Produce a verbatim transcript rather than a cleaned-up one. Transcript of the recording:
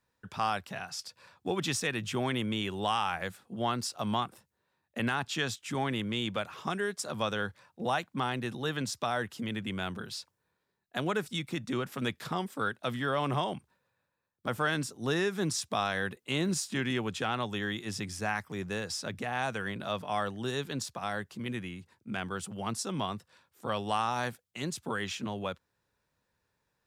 podcast. What would you say to joining me live once a month? And not just joining me, but hundreds of other like-minded, live-inspired community members. And what if you could do it from the comfort of your own home? My friends, Live Inspired in Studio with John O'Leary is exactly this, a gathering of our Live Inspired community members once a month for a live, inspirational web.